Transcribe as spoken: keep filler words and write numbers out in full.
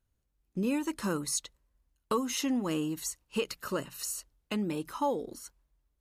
Near the coast, ocean waves hit cliffs and make holes.